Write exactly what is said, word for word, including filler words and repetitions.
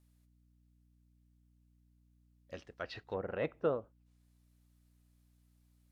El tepache, correcto.